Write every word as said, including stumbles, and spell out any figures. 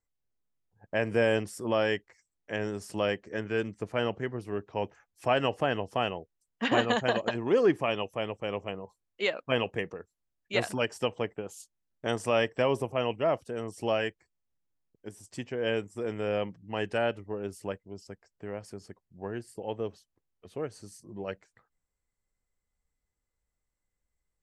and then it's like and it's like and then the final papers were called final final final final final and really final final final final yeah final paper. Yeah, it's like stuff like this, and it's like that was the final draft, and it's like it's this teacher and and the, my dad was like was like they were asking, it's like, where's all the sources? Like,